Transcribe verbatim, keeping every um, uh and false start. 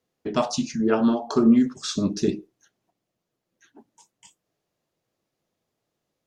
est particulièrement connu pour son thé.